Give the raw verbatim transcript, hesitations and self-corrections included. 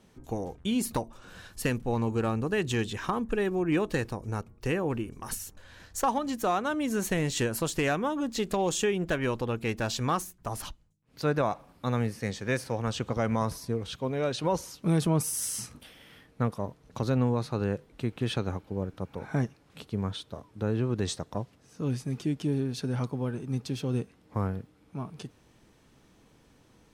こうイースト先方のグラウンドでじゅうじはんプレーボール予定となっております。さあ本日は穴水選手そして山口投手インタビューをお届けいたします。どうぞ。それでは穴水選手です。お話を伺います。よろしくお願いします。お願いします。なんか風の噂で救急車で運ばれたと聞きました、はい、大丈夫でしたか？そうですね、救急車で運ばれ熱中症で、はい、まあ結